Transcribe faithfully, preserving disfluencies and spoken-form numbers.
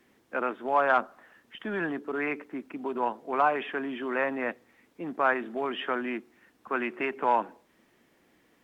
razvoja, številni projekti, ki bodo olajšali življenje in pa izboljšali kvaliteto